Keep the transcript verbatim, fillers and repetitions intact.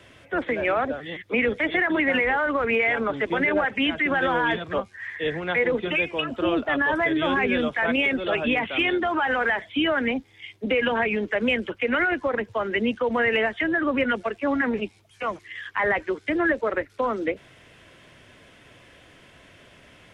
Señor, mire, usted será muy delegado del gobierno, se pone guapito y va a los altos, pero usted no quita nada en los ayuntamientos y haciendo valoraciones de los ayuntamientos que no le corresponde ni como delegación del gobierno, porque es una administración a la que usted no le corresponde.